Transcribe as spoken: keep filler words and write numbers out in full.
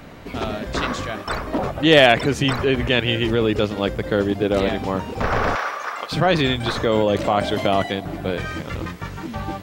uh, chin strap. Yeah, because he again he, he really doesn't like the Kirby Ditto yeah. anymore. I'm surprised he didn't just go like Fox or Falcon, but. You know.